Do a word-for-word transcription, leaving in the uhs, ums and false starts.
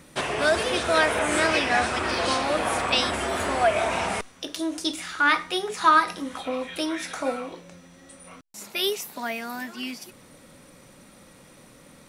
Most people are familiar with cold space foil. It can keep hot things hot and cold things cold. Space foil is used